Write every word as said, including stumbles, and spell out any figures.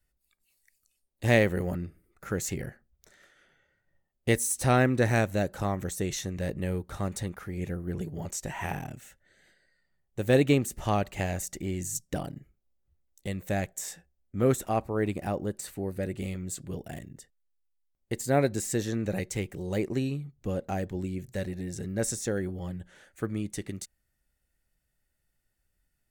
Hey everyone, Chris here. It's time to have that conversation that no content creator really wants to have. The Vetagames podcast is done. In fact, most operating outlets for Vetagames will end. It's not a decision that I take lightly, but I believe that it is a necessary one for me to continue.